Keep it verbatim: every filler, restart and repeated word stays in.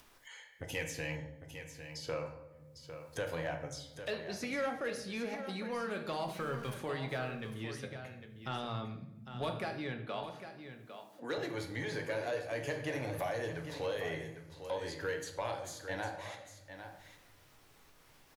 I can't sing. I can't sing. So, so definitely happens. Definitely uh, happens. So your reference, you so you weren't a golfer before you got into music. Got into music. Um, um, what got you into golf? What got you into golf? Really, it was music. I I, I kept getting invited to play, invited to play all these great spots, great and I spots. and I.